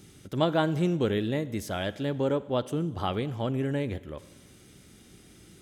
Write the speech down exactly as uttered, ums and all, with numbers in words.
महात्मा गांधीन बरयल्लें दिसाळ्यांतलें बरप वाचून भावेन हो निर्णय घेतलो.